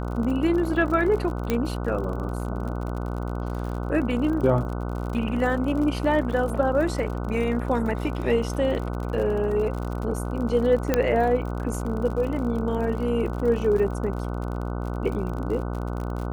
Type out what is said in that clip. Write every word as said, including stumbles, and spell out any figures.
Bildiğin üzere böyle çok geniş bir alan aslında. Böyle benim ya. ilgilendiğim işler biraz daha böyle şey, biyoinformatik ve işte e, nasıl diyeyim, generative A I kısmında böyle mimari proje üretmekle ilgili.